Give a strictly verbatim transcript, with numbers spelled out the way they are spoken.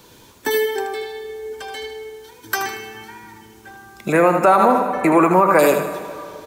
Levantamos y volvemos a caer.